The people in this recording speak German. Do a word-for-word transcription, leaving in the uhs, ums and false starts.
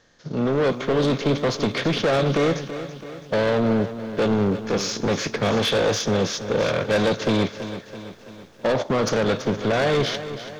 Nur positiv, was die Küche angeht. Ähm, denn das mexikanische Essen ist äh, relativ, oftmals relativ leicht.